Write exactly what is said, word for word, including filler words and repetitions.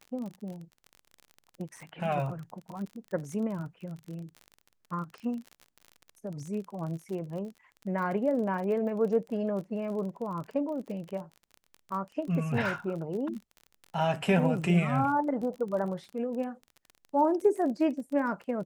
आँखें होती हैं? एक सेकेंड हाँ रुको रुको, कौन सी सब्जी में आँखें होती हैं? आँखें सब्जी कौन सी है भाई? नारियल, नारियल में वो जो तीन होती हैं वो उनको आँखें बोलते हैं क्या? आँखें किसमें होती है भाई? आँखें अरे होती हैं। यार ये तो बड़ा मुश्किल हो गया। कौन सी सब्जी जिसमें आँखें होती